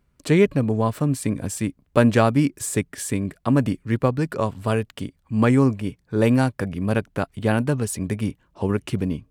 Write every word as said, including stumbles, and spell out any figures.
ꯆꯌꯦꯠꯅꯕ ꯋꯥꯐꯝꯁꯤꯡ ꯑꯁꯤ ꯄꯟꯖꯥꯕꯤ ꯁꯤꯈꯁꯤꯡ ꯑꯃꯗꯤ ꯔꯤꯄꯕ꯭ꯂꯤꯛ ꯑꯣꯐ ꯚꯥꯔꯠꯀꯤ ꯃꯌꯣꯜꯒꯤ ꯂꯩꯉꯥꯛꯀꯒꯤ ꯃꯔꯛꯇ ꯌꯥꯅꯗꯕꯁꯤꯡꯗꯒꯤ ꯍꯧꯔꯛꯈꯤꯕꯅꯤ꯫